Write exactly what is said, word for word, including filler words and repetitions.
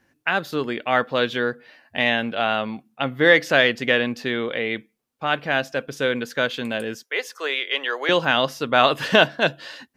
Absolutely our pleasure. And um, I'm very excited to get into a podcast episode and discussion that is basically in your wheelhouse about